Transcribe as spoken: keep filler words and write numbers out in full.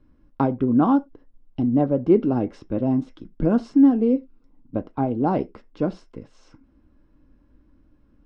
I do not and never did like Speransky personally, but I like justice.